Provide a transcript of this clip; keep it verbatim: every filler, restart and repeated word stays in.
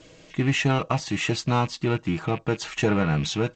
kdy vyšel asi šestnáctiletý chlapec v červeném svetru